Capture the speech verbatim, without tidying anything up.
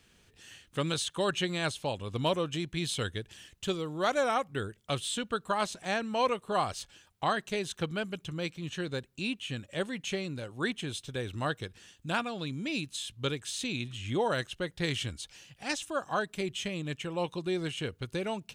From the scorching asphalt of the MotoGP circuit to the rutted-out dirt of Supercross and Motocross, R K's commitment to making sure that each and every chain that reaches today's market not only meets but exceeds your expectations. Ask for R K Chain at your local dealership. If they don't